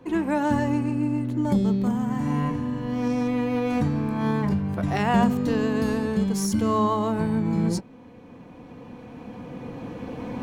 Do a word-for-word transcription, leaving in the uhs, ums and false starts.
To write lullabies for after the storms.